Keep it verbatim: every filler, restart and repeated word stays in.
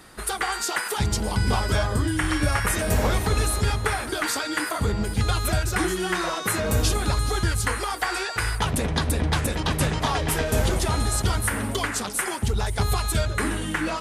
Smoke you like a fathead.